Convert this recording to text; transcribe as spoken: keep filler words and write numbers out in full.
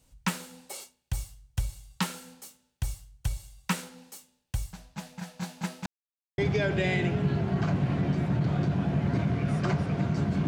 Here you go, Danny.